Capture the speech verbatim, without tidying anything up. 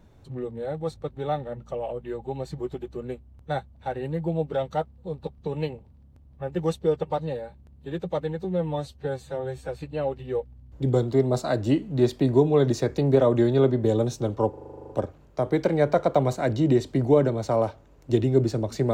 Sebelumnya gue sempat bilang kan kalau audio gue masih butuh dituning. Nah, hari ini gue mau berangkat untuk tuning. Nanti gue spill tempatnya ya. Jadi tempat ini tuh memang spesialisasinya audio. Dibantuin Mas Aji, D S P gue mulai disetting biar audionya lebih balance dan proper. Tapi ternyata kata Mas Aji, D S P gue ada masalah. Jadi nggak bisa maksimal.